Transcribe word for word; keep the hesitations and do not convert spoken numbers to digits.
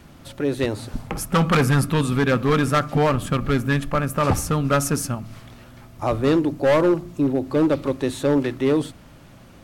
Presença. Estão presentes todos os vereadores. A quórum, senhor presidente, para a instalação da sessão. Havendo quórum, invocando a proteção de Deus